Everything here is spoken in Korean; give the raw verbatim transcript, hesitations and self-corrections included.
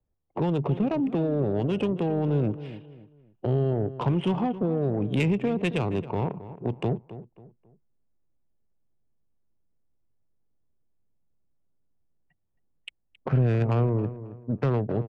그거는 그 사람도 어느 정도는 어 감수하고 이해해줘야 되지 않을까? 그것도? 그래, 아유, 일단 뭐